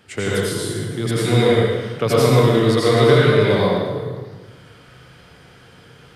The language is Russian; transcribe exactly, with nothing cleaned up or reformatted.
Если мы рассматривали законодательную